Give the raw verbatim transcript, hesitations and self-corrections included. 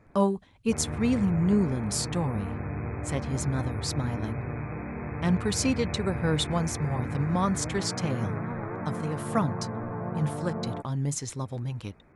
"Oh, it's really Newland's story," said his mother, smiling, and proceeded to rehearse once more the monstrous tale of the affront inflicted on Missus Lovell Mingott.